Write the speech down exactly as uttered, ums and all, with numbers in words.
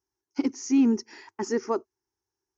It seemed as if what